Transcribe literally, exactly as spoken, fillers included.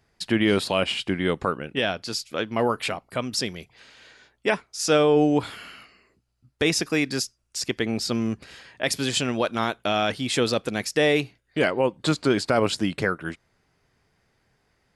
Studio slash studio apartment. Yeah, just my workshop. Come see me. Yeah, so basically just skipping some exposition and whatnot. Uh, he shows up the next day. Yeah, well, just to establish the characters.